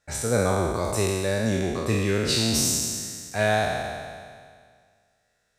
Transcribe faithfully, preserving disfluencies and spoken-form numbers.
Denne boka til nye boka til Jørn Kjos. Eh,